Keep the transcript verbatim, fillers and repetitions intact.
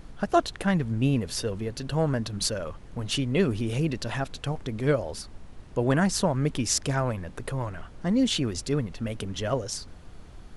I thought it kind of mean of Sylvia to torment him so, when she knew he hated to have to talk to girls. But when I saw Mickey scowling at the corner, I knew she was doing it to make him jealous.